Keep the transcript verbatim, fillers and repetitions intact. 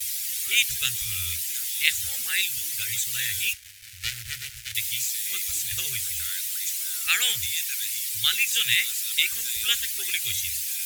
এই দোকানখনলৈ এশ মাইল দূৰ গাড়ী চলাই আহি দেখি মই ক্ষুব্ধ হৈছিলোঁ কাৰণ মালিকজনে এইখন খোলা থাকিব বুলি কৈছিল।